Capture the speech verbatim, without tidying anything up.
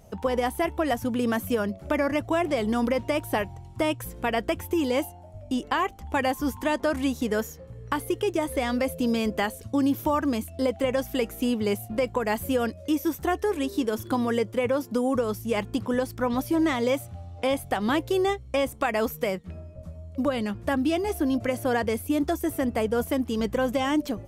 puede hacer con la sublimación, pero recuerde el nombre TexArt, Tex para textiles y Art para sustratos rígidos. Así que ya sean vestimentas, uniformes, letreros flexibles, decoración y sustratos rígidos como letreros duros y artículos promocionales, esta máquina es para usted. Bueno, también es una impresora de ciento sesenta y dos centímetros de ancho,